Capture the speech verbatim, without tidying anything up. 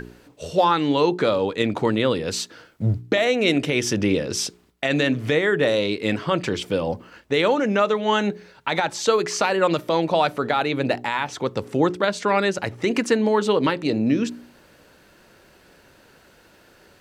Juan Loco in Cornelius, banging quesadillas. And then Verde in Huntersville. They own another one. I got so excited on the phone call, I forgot even to ask what the fourth restaurant is. I think it's in Mooresville. It might be a new...